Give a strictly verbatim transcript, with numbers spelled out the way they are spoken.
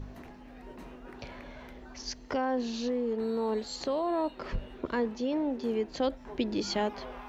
скажи ноль сорок один девятьсот пятьдесят